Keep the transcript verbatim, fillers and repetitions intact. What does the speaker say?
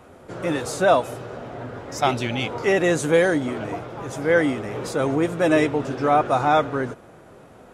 in itself sounds unique. It is very unique. It's very unique. So we've been able to drop a hybrid